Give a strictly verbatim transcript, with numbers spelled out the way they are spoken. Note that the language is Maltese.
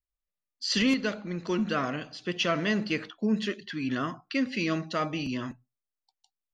Sriedek minn kull dar, speċjalment jekk tkun triq twila, kien fihom tagħbija.